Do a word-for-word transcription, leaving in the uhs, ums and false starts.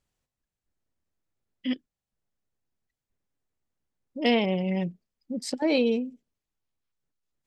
É, isso aí.